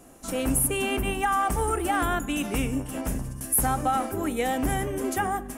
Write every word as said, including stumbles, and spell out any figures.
Şemsiyeli yağmur yağabilir, sabah uyanınca